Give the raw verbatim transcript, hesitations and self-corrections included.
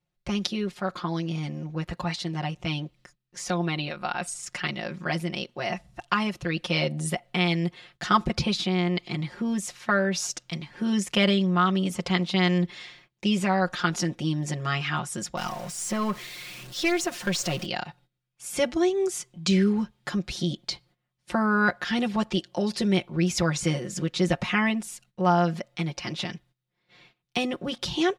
Thank you for calling in with a question that I think so many of us kind of resonate with. I have three kids, and competition and who's first and who's getting mommy's attention, these are constant themes in my house as well. So here's a first idea. Siblings do compete for kind of what the ultimate resource is, which is a parent's love and attention. And we can't